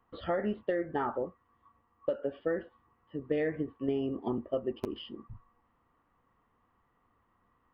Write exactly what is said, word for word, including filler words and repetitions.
was Hardy's third novel, but the first to bear his name on publication.